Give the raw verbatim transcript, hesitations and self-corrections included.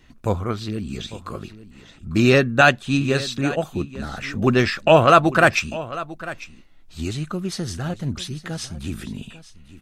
Pohrozil Jiříkovi. Běda ti, jestli ochutnáš, budeš o hlavu kratší. Jiříkovi se zdál ten příkaz divný.